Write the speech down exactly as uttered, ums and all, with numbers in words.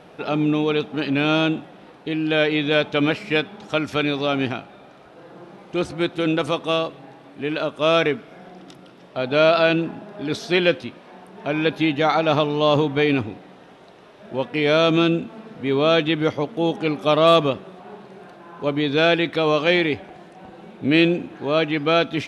الأمن والاطمئنان إلا إذا تمشت خلف نظامها. تثبت النفقة للأقارب أداءً للصلة التي جعلها الله بينهم، وقياماً بواجب حقوق القرابة، وبذلك وغيره من واجبات